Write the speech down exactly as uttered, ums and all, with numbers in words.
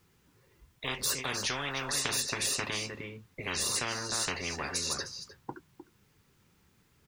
Its adjoining sister city is Sun City West.